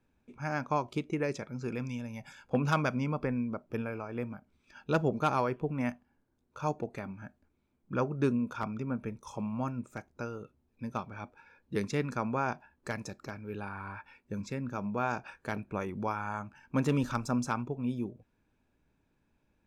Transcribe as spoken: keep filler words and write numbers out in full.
สิบห้าข้อคิดที่ได้จากหนังสือเล่มนี้อะไรเงี้ยผมทำแบบนี้มาเป็นแบบเป็นร้อยๆเล่มอะแล้วผมก็เอาไอ้พวกเนี้ยเข้าโปรแกรมฮะแล้วดึงคำที่มันเป็น common factor นึกออกไหมครับอย่างเช่นคำว่าการจัดการเวลาอย่างเช่นคำว่าการปล่อยวางมันจะมีคำซ้ำๆพวกนี้อยู่